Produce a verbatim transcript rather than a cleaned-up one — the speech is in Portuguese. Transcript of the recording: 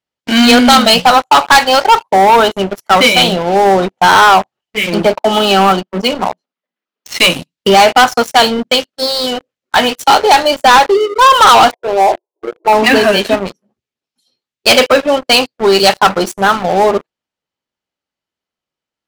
Hum. E eu também estava focada em outra coisa, em buscar Sim. o Senhor e tal, Sim. em ter comunhão ali com os irmãos. Sim. E aí passou-se ali um tempinho, a gente só de amizade normal, assim, né? Com os uhum. desejos mesmo. E aí depois de um tempo ele acabou esse namoro.